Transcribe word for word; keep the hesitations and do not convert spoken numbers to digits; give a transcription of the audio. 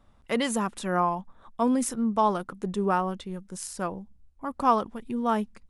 It is, after all, only symbolic of the duality of the soul, or call it what you like.